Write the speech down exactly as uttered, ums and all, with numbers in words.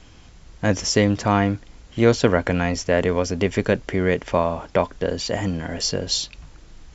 At the same time, he also recognised that it was A difficult period for doctors and nurses